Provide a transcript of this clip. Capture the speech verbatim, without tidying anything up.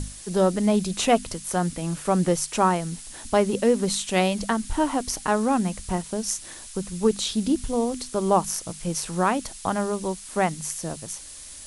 D'Aubigné detracted something from this triumph by the overstrained and perhaps ironic pathos with which he deplored the loss of his right honourable friend's service.